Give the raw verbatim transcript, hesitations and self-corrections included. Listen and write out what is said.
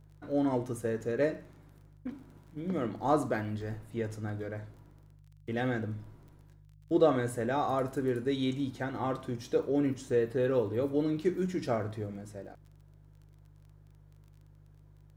on altı S T R. Bilmiyorum, az bence fiyatına göre. Bilemedim. Bu da mesela artı birde yedi iken artı üçte on üç S T R oluyor. Bununki üç üç artıyor mesela.